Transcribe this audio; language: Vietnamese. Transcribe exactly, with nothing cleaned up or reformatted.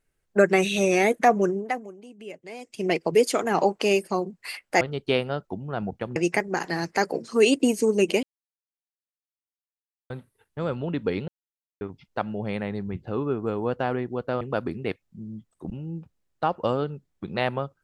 Đợt này hè ấy, tao muốn đang muốn đi biển ấy thì mày có biết chỗ nào ok không? Tại Ở Nha Trang á cũng là một trong. vì căn bản là tao cũng hơi ít đi du lịch ấy. Nếu mà muốn đi biển á, tầm mùa hè này thì mình thử về, về qua tao đi, qua tao những bãi biển đẹp, ừ, cũng top ở Việt Nam á.